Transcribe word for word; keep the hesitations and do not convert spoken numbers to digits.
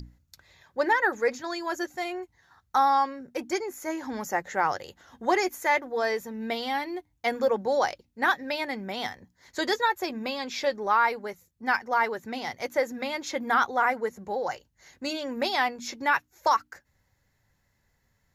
when that originally was a thing, um, it didn't say homosexuality. What it said was man and little boy, not man and man. So it does not say man should lie with, not lie with man. It says man should not lie with boy, meaning man should not fuck